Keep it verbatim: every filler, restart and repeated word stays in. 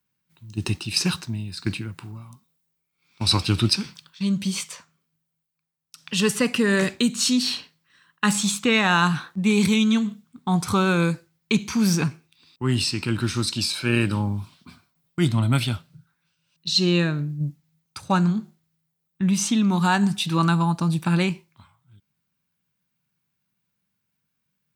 Détective, certes, mais est-ce que tu vas pouvoir en sortir toute seule ? J'ai une piste. Je sais que Etty assistait à des réunions entre euh, épouses. Oui, c'est quelque chose qui se fait dans... Oui, dans la mafia. J'ai euh, trois noms. Lucille Moran, tu dois en avoir entendu parler.